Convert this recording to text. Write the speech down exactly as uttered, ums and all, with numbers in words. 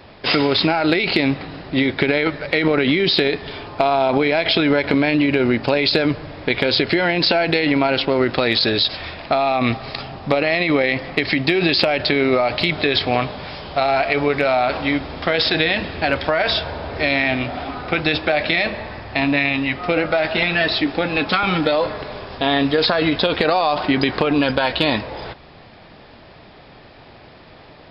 If it was not leaking, you could be able to use it. Uh, we actually recommend you to replace them, because if you're inside there, you might as well replace this. Um, but anyway, if you do decide to uh, keep this one, uh, it would uh, you press it in at a press and put this back in, and then you put it back in as you put in the timing belt, and just how you took it off, you'll be putting it back in.